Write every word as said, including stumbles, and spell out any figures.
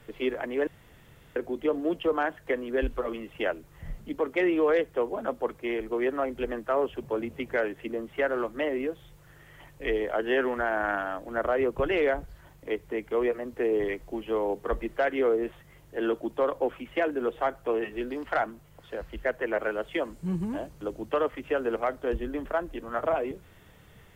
Es decir, a nivel repercutió mucho más que a nivel provincial. ¿Y por qué digo esto? Bueno, porque el gobierno ha implementado su política de silenciar a los medios. Eh, ayer una, una radio colega, este, que obviamente cuyo propietario es el locutor oficial de los actos de Gildo Infran, o sea, fíjate la relación, uh-huh. ¿eh? El locutor oficial de los actos de Gildo Infran tiene una radio,